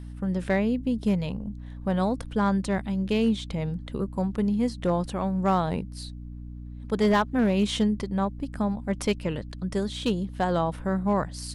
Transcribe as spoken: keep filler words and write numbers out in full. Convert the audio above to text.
From the very beginning, when old Planter engaged him to accompany his daughter on rides. But his admiration did not become articulate until she fell off her horse,